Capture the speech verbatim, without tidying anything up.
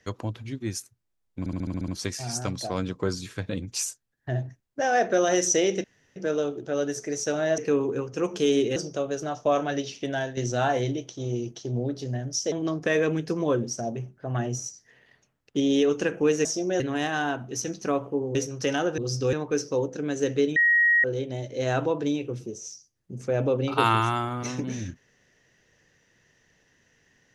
meu ponto de vista. Não, não- não sei se Ah, estamos tá. falando de coisas diferentes. Não, é pela receita, pela, pela descrição, é que eu, eu troquei. Mesmo, talvez na forma ali de finalizar ele que, que mude, né? Não sei, não pega muito molho, sabe? Fica mais. E outra coisa, assim, mesmo, não é a. Eu sempre troco, não tem nada a ver os dois, uma coisa com a outra, mas é berinjela, falei, né? É a abobrinha que eu fiz. Foi a abobrinha que eu fiz. Ah,